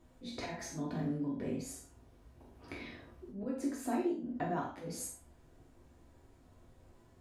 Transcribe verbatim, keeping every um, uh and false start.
text multilingual base. What's exciting about this